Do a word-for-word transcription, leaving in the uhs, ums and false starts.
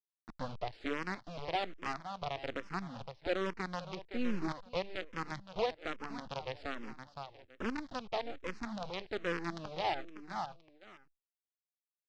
Tentaciones y gran arma para tropezarnos, pero lo que nos distingue es nuestra respuesta cuando tropezamos. ¿Cómo enfrentamos esos momentos de debilidad